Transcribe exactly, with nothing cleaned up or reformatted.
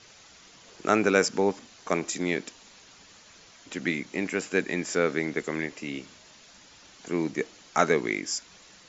Nonetheless, both continued to be interested in serving the community through the other ways.